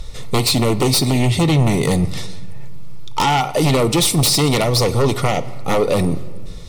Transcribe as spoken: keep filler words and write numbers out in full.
Makes, you know, basically you're hitting me. And I, you know, just from seeing it, I was like, holy crap. I, and